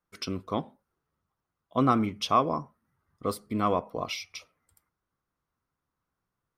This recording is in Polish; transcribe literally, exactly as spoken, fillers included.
dziewczynko? Ona milczała, rozpinała płaszcz.